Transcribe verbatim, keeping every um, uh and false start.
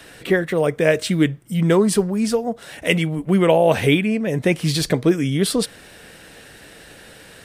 A character like that, you would, you know, he's a weasel, and you, we would all hate him and think he's just completely useless.